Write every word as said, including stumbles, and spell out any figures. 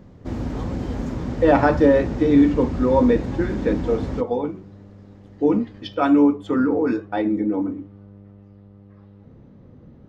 Er hatte Dehydrochlormethyltestosteron und Stanozolol eingenommen.